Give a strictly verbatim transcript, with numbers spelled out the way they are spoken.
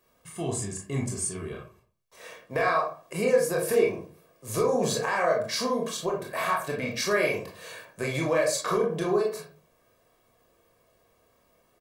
forces into Syria. Now, here's the thing. Those Arab troops would have to be trained. The U S could do it.